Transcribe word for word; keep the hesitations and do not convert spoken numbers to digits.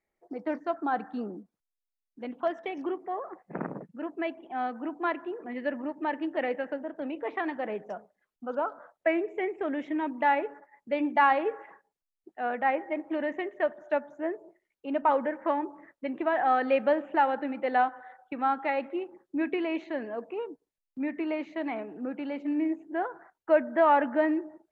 Methods of marking. Then first एक group group group marking. म्हणजे जर ग्रुप मार्किंग करायचं असेल तर तुम्ही कशाने करायचं बघा. Paints and solution of dies, then dies dies then fluorescent substance in a powder form, then किंवा लेबल्स लावा तुम्ही त्याला, किंवा काय की म्युटिलेशन. ओके, म्युटिलेशन आहे. म्युटिलेशन means the cut the organ